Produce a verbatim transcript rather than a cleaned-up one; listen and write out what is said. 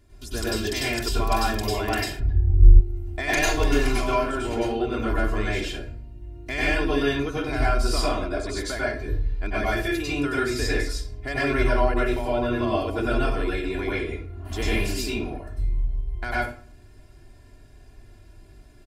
them the chance to buy more land. Anne Boleyn's daughter's role in the Reformation. Anne Boleyn couldn't have the son that was expected, and by fifteen thirty-six, Henry had already fallen in love with another lady-in-waiting, Jane Seymour. After